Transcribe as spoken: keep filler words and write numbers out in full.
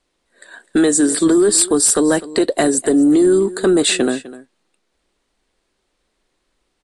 Missus Lewis was selected as the new commissioner.